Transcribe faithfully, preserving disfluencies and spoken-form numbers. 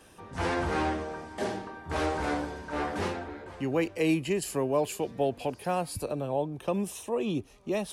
You wait ages for a Welsh football podcast, and along come three. Yes,